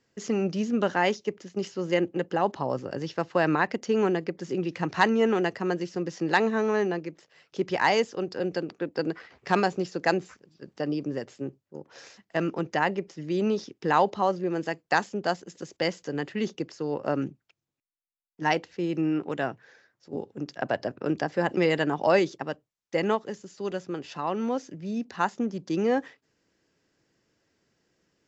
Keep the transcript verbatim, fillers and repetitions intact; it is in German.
bisschen in diesem Bereich gibt es nicht so sehr eine Blaupause. Also, ich war vorher Marketing und da gibt es irgendwie Kampagnen und da kann man sich so ein bisschen langhangeln, dann gibt's K P Is und und dann dann kann man es nicht so ganz daneben setzen, so. Ähm, und da gibt es wenig Blaupause, wie man sagt: „Das und das ist das Beste.“ Natürlich gibt's so, ähm, Leitfäden oder so und aber da und dafür hatten wir ja dann auch euch. Aber dennoch ist es so, dass man schauen muss, wie passen die Dinge